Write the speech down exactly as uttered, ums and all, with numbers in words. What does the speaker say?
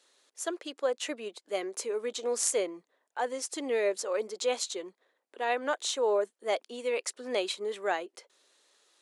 Some people attribute them to original sin, others to nerves or indigestion, but I am not sure that either explanation is right.